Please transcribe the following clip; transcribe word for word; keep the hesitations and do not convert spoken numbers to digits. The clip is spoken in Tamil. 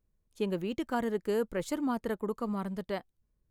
எங்க வீட்டுக்காரருக்கு பிரஷர் மாத்திரை குடுக்க மறந்துட்டேன்.